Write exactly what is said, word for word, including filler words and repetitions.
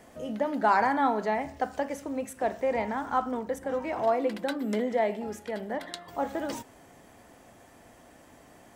एकदम गाढ़ा ना हो जाए तब तक इसको मिक्स करते रहना। आप नोटिस करोगे ऑयल एकदम मिल जाएगी उसके अंदर और फिर उस